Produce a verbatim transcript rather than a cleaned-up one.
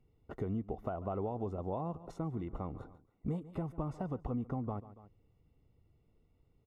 Reconnu pour faire valoir vos avoirs sans vous les prendre. Mais quand vous pensez à votre premier compte bancaire...